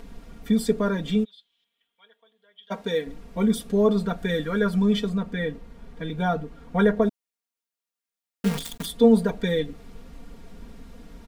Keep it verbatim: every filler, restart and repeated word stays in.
Fios separadinhos. Olha a qualidade da pele. Olha os poros da pele. Olha as manchas na pele. Tá ligado? Olha a qualidade, os tons da pele.